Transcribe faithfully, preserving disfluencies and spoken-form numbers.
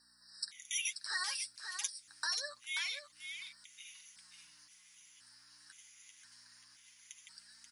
Push, push. Are you, are you?